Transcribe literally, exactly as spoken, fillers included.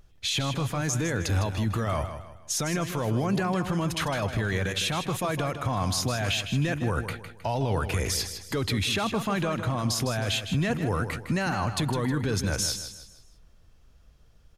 Shopify's there to help you grow. Sign up for a one dollar per month trial period at shopify.com slash network, all lowercase. Go to shopify.com slash network now to grow your business.